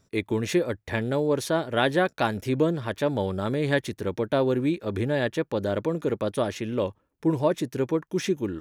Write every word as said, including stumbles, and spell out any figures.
एकुणशे अठ्ठ्याण्णव वर्सा राजा कांथीबन हाच्या मौनामे ह्या चित्रपटा वरवीं अभिनयाचें पदार्पण करपाचो आशिल्लो, पूण हो चित्रपट कुशीक उरलो.